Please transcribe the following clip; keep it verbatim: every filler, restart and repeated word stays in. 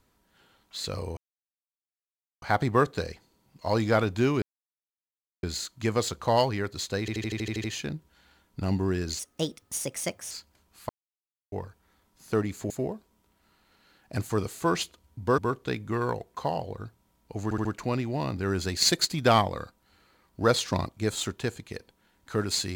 So happy birthday. All you got to do is give us a call here at the station. Number is eight six six, five four, three four. And for the first birthday girl caller over twenty-one, there is a sixty dollars restaurant gift certificate courtesy